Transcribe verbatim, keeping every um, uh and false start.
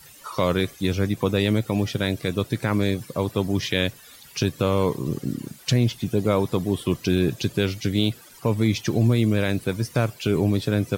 chorych, jeżeli podajemy komuś rękę, dotykamy w autobusie, czy to części tego autobusu, czy, czy też drzwi, po wyjściu umyjmy ręce, wystarczy umyć ręce